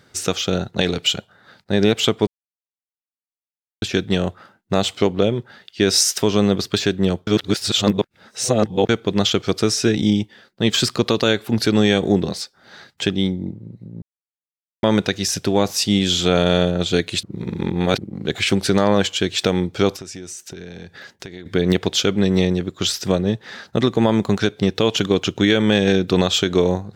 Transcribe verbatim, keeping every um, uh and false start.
jest zawsze najlepsze. Najlepsze bezpośrednio nasz problem jest stworzony bezpośrednio pod nasze procesy i, no i wszystko to tak jak funkcjonuje u nas. Czyli mamy takiej sytuacji, że, że jakiś, jakaś funkcjonalność czy jakiś tam proces jest tak jakby niepotrzebny, nie, niewykorzystywany, no tylko mamy konkretnie to, czego oczekujemy do naszego